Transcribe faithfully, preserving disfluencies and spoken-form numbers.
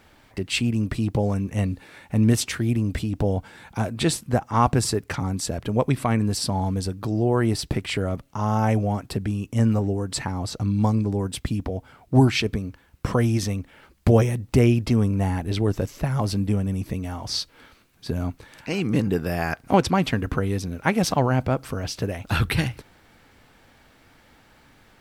to cheating people and and and mistreating people, uh, just the opposite concept. And what we find in this psalm is a glorious picture of, I want to be in the Lord's house, among the Lord's people, worshiping, praising. Boy, a day doing that is worth a thousand doing anything else. So, amen to that. Oh, it's my turn to pray, isn't it? I guess I'll wrap up for us today. Okay.